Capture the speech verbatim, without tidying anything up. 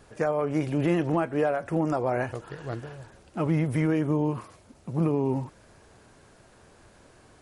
ကြာပါကြီးလူချင်းအခုမှတွေ့ရတာအထူးဝမ်းသာပါတယ်ဟုတ်ကဲ့ဝမ်းသာနောက်ပြီး ဗီအိုအေ ကိုအခုလို